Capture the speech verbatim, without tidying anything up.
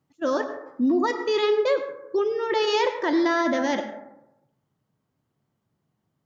முகத்திரண்டு புண்ணுடையர் கல்லாதவர்.